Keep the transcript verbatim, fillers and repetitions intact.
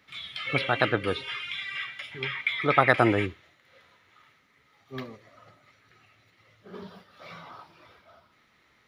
Bos paket tuh bos. Lu paketan tadi.